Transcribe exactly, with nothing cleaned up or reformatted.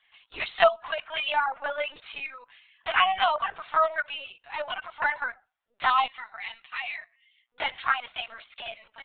you so quickly are willing to, and I don't know, I would prefer her be, I would have preferred her die for her empire than trying to save her skin with